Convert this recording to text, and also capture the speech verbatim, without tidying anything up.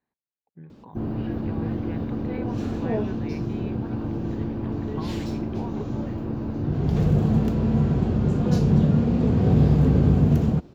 그러니까 이게 왜 이렇게 엔터테인먼트 관련해서 얘기하니까 너무 재밌다. 다음에 얘기 또 하자.